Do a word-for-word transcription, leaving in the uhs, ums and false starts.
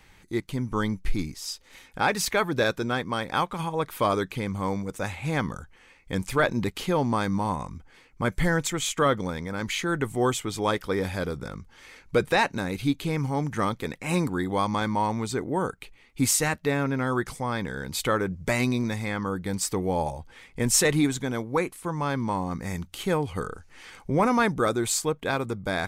it can bring peace. I discovered that the night my alcoholic father came home with a hammer and threatened to kill my mom. My parents were struggling, and I'm sure divorce was likely ahead of them. But that night, he came home drunk and angry while my mom was at work. He sat down in our recliner and started banging the hammer against the wall and said he was going to wait for my mom and kill her. One of my brothers slipped out of the back